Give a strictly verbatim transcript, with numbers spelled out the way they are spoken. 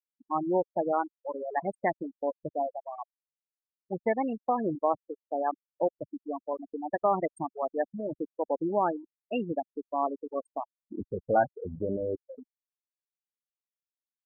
Juoktajaan oli jo lähes käsin poskkäyvä vaara. Musevinin pahin vastustaja, opposition kolmekymmentäkahdeksanvuotias muusikko Bobi Wine, ei hyväksy vaalitulosta.